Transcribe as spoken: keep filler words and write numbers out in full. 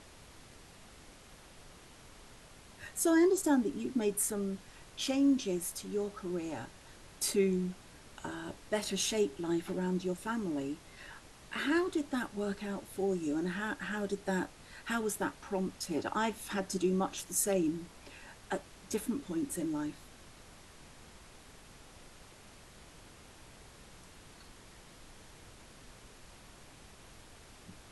So I understand that you've made some changes to your career to uh, better shape life around your family. How did that work out for you, and how, how did that how was that prompted? I've had to do much the same at different points in life.